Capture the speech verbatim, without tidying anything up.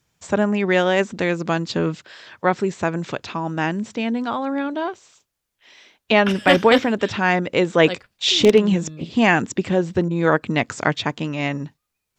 suddenly realize that there's a bunch of roughly seven foot tall men standing all around us. And my boyfriend at the time is like, like shitting his pants because the New York Knicks are checking in